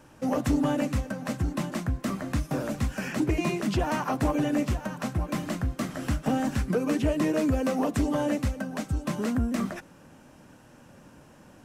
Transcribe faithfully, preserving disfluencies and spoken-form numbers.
Watumane Bija akwabelene Bebe jendire wale watumane